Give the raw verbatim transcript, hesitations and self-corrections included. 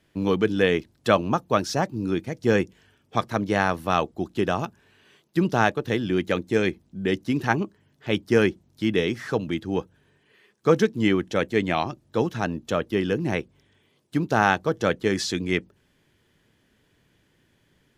ngồi bên lề tròn mắt quan sát người khác chơi hoặc tham gia vào cuộc chơi đó. Chúng ta có thể lựa chọn chơi để chiến thắng hay chơi chỉ để không bị thua. Có rất nhiều trò chơi nhỏ cấu thành trò chơi lớn này. Chúng ta có trò chơi sự nghiệp,